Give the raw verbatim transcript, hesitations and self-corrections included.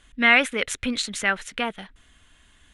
Mary's lips pinched themselves together.